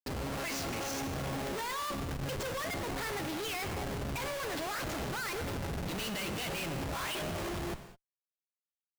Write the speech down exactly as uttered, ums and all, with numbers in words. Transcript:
Christmas? Well, it's a wonderful time of the year. Everyone has lots of fun. You mean they get invited?